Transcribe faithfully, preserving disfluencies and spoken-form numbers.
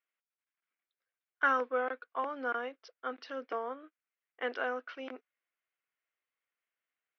I'll work all night until dawn and I'll clean